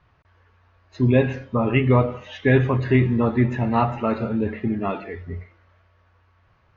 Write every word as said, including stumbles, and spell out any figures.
Zuletzt war Rigotz stellvertretender Dezernatsleiter in der Kriminaltechnik.